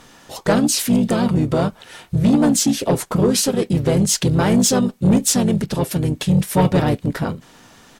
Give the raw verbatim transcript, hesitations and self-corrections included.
ganz viel darüber, wie man sich auf größere Events gemeinsam mit seinem betroffenen Kind vorbereiten kann.